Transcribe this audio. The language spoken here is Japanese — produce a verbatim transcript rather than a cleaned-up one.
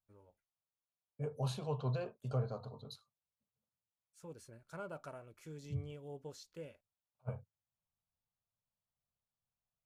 けど、え、お仕事で行かれたってことですか？そうですね。カナダからの求人に応募して、はい。